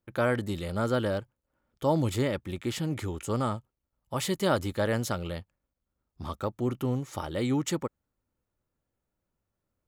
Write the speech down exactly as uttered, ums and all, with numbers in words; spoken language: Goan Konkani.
कार्ड दिलें ना जाल्यार, तो म्हजें ऍप्लिकेशन घेवचो ना अशें त्या अधिकाऱ्यान सांगलें. म्हाका परतून फाल्यां येवचें पडटलें.